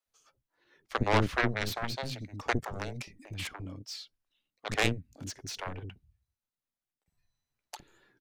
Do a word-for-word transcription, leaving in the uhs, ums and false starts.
For more free resources, you can click the link in the show notes. Okay, let's get started.